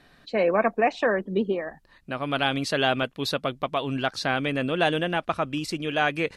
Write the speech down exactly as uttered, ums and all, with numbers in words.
Che, what a pleasure to be here. Naku, maraming salamat po sa pagpapaunlak sa amin, ano? Lalo na napaka-busy nyo lagi.